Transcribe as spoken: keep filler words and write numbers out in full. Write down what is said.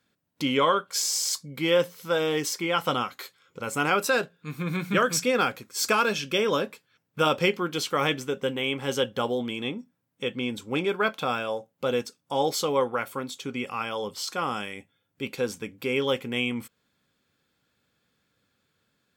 Diarcskiathanach. But that's not how it's said. Diarcskiathanach, Scottish Gaelic. The paper describes that the name has a double meaning. It means winged reptile, but it's also a reference to the Isle of Skye, because the Gaelic name